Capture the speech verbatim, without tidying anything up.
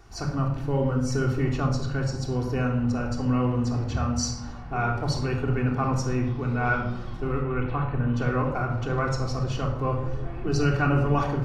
Second half performance, there were a few chances created towards the end. Uh, Tom Rowlands had a chance, uh, possibly it could have been a penalty when uh, they were, were attacking, and Jay, uh, Jay Whitehouse had a shot, but was there a kind of a lack of